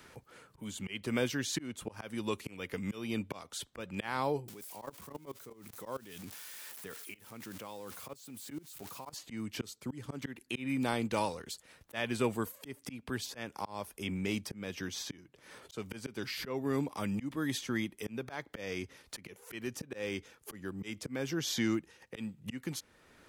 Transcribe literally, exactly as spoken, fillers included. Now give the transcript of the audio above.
whose made-to-measure suits will have you looking like a million bucks. But now, with our promo code GARDEN, their eight hundred dollars custom suits will cost you just three hundred eighty-nine dollars. That is over fifty percent off a made-to-measure suit. So visit their showroom on Newbury Street in the Back Bay to get fitted today for your made-to-measure suit, and you can...